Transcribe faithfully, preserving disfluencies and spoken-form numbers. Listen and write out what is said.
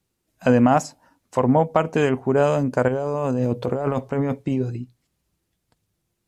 Además, formó parte del jurado encargado de otorgar los Premios Peabody.